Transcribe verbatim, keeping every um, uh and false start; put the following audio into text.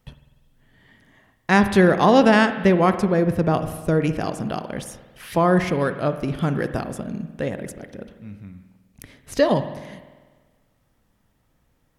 After all of that, they walked away with about thirty thousand dollars, far short of the one hundred thousand dollars they had expected. Mm-hmm. Still,